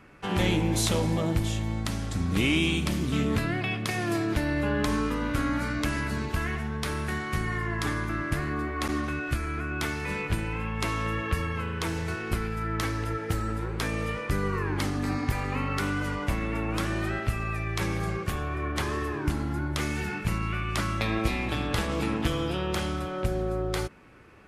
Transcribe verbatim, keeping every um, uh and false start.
Means so much to me and you.